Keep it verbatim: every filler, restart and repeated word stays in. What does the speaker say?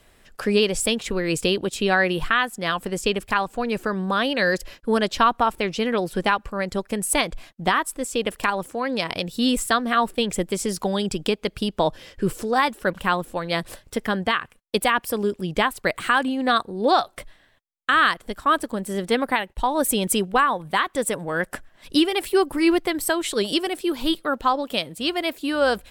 create a sanctuary state, which he already has now for the state of California for minors who want to chop off their genitals without parental consent. That's the state of California. And he somehow thinks that this is going to get the people who fled from California to come back. It's absolutely desperate. How do you not look at the consequences of Democratic policy and see, wow, that doesn't work? Even if you agree with them socially, even if you hate Republicans, even if you have